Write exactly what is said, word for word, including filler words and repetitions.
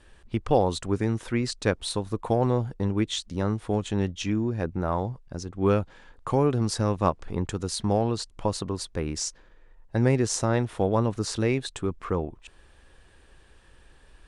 He paused within three steps of the corner in which the unfortunate Jew had now, as it were, coiled himself up into the smallest possible space, and made a sign for one of the slaves to approach.